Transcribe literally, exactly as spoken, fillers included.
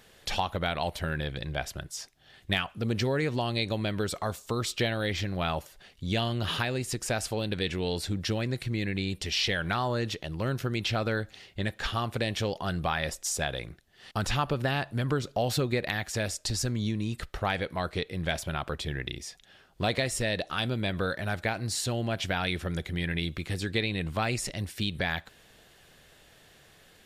talk about alternative investments. Now, the majority of Long Angle members are first-generation wealth, young, highly successful individuals who join the community to share knowledge and learn from each other in a confidential, unbiased setting. On top of that, members also get access to some unique private market investment opportunities. Like I said, I'm a member and I've gotten so much value from the community because you're getting advice and feedback